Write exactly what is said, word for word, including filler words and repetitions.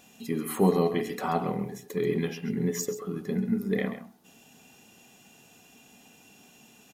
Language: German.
diese vorsorgliche Tadelung des italienischen Ministerpräsidenten sehr.